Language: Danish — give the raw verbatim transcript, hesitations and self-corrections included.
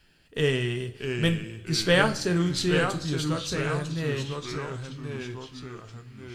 Øh, øh, men desværre ser det ud til, at Tobias Slotsager, han...